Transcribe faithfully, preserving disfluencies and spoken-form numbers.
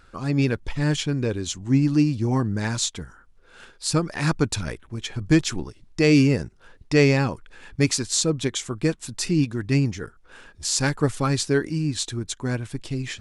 I mean a passion that is really your master. Some appetite which habitually, day in, day out, makes its subjects forget fatigue or danger, and sacrifice their ease to its gratification.